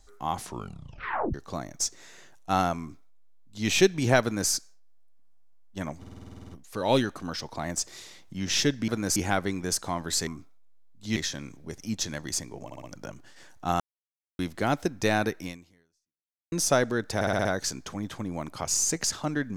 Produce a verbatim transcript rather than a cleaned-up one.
offering your clients. Um, you should be having this, you know, for all your commercial clients, you should be having this, having this conversation with each and every single one of them. Uh, we've got the data in here. Cyber attacks in twenty twenty-one cost six hundred